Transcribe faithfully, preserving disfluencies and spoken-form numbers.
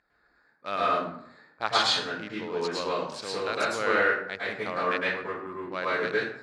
um, passionate people as well. So that's where I think our network grew quite a bit.